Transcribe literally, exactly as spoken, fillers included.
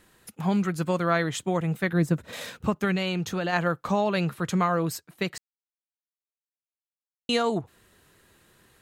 Hundreds of other Irish sporting figures have put their name to a letter calling for tomorrow's fixture.